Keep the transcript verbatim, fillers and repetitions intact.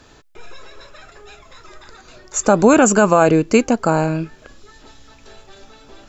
с тобой разговариваю ты такая